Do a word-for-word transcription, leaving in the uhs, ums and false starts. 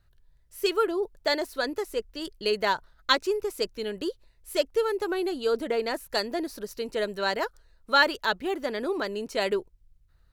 శివుడు, తన స్వంత శక్తి లేదా అచింత్య శక్తి నుండి, శక్తివంతమైన యోధుడైన స్కందను సృష్టించడం ద్వారా వారి అభ్యర్థనను మన్నించాడు.